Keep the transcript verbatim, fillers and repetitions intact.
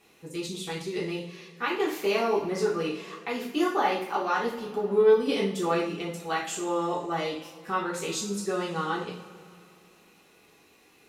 Organization's trying to, and they kind of fail miserably. I feel like a lot of people really enjoy the intellectual, like, conversations going on